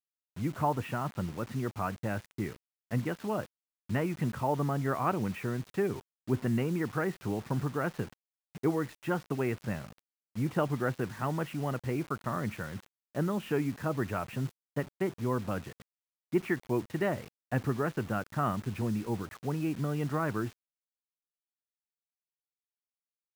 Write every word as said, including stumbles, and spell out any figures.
You call the shots on what's in your podcast queue. And guess what? Now you can call them on your auto insurance too, with the Name Your Price tool from Progressive. It works just the way it sounds. You tell Progressive how much you want to pay for car insurance, and they'll show you coverage options that fit your budget. Get your quote today at Progressive dot com to join the over twenty-eight million drivers